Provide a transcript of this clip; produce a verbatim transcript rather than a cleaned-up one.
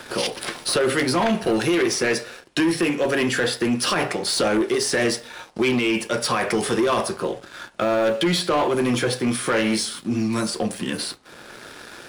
Cool. So for example, here it says, do think of an interesting title. So it says we need a title for the article. Uh, do start with an interesting phrase. Mm, that's obvious.